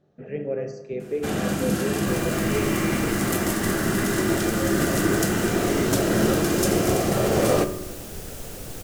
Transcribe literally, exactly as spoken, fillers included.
Entering or escaping